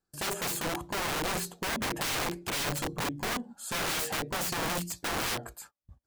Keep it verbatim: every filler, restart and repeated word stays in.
Die Ärzte versuchten möglichst unbeteiligt dreizublicken, so als hätten sie nichts bemerkt.